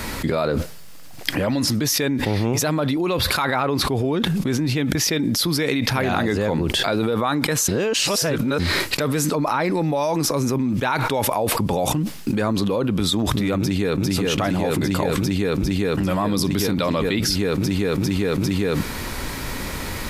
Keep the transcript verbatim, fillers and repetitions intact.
gerade. Wir haben uns ein bisschen, mhm. ich sag mal, die Urlaubskrage hat uns geholt. Wir sind hier ein bisschen zu sehr in Italien ja, angekommen. Sehr gut. Also wir waren gestern, ich glaube, wir sind um ein Uhr morgens aus so einem Bergdorf aufgebrochen. Wir haben so Leute besucht, die haben sich hier, sich hier Steinhaufen gekauft, sich hier, sich hier. Und dann waren wir so ein bisschen da unterwegs. Hier, sich hier, sich hier, sich hier.